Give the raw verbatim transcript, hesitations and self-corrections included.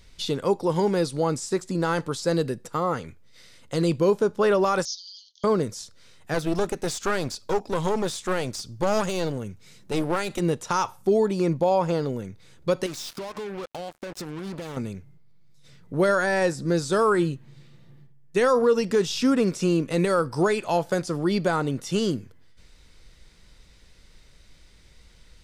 Oklahoma has won sixty-nine percent of the time, and they both have played a lot of opponents. As we look at the strengths, Oklahoma's strengths, ball handling. They rank in the top forty in ball handling, but they struggle with offensive rebounding. Whereas Missouri, they're a really good shooting team, and they're a great offensive rebounding team.